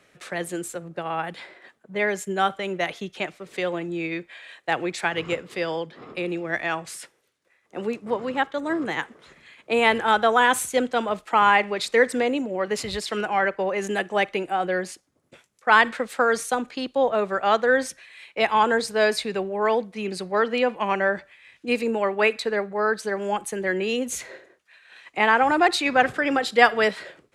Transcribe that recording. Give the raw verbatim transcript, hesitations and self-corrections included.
presence of God. There is nothing that he can't fulfill in you that we try to get filled anywhere else. And we well, we have to learn that. And uh, the last symptom of pride, which there's many more, this is just from the article, is neglecting others. Pride prefers some people over others. It honors those who the world deems worthy of honor, giving more weight to their words, their wants, and their needs. And I don't know about you, but I've pretty much dealt with